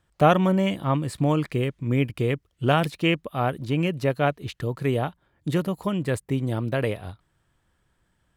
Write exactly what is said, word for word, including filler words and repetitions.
ᱛᱟᱨᱢᱟᱱᱮ ᱟᱢ ᱥᱢᱚᱞ ᱠᱮᱯ, ᱢᱤᱰ ᱠᱮᱯ, ᱞᱟᱨᱡ ᱠᱮᱯ ᱟᱨ ᱡᱮᱜᱮᱫ ᱡᱟᱠᱟᱛ ᱥᱴᱚᱠ ᱨᱮᱭᱟᱜ ᱡᱚᱛᱚ ᱠᱷᱚᱱ ᱡᱟᱹᱥᱛᱤ ᱧᱟᱢ ᱫᱟᱲᱮᱭᱟᱜᱼᱟ ᱾